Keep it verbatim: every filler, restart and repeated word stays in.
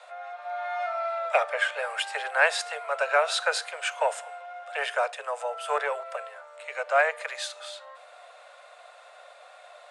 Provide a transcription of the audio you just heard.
A prišle v štirinajsti madagaskarskim škofom prižgati novo obzorje upanja, ki ga daje Kristus.